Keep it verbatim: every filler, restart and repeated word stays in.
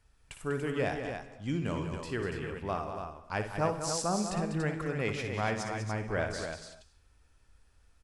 Further yet, you know no tyranny of love. I felt some tender inclination rising in my breast.